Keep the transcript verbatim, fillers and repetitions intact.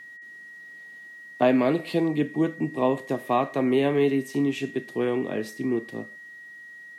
Bei manchen Geburten braucht der Vater mehr medizinische Betreuung als die Mutter.